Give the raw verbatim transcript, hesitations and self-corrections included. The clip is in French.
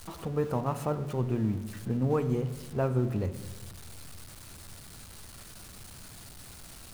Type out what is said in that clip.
tombaient en rafale autour de lui, le noyaient, l'aveuglaient.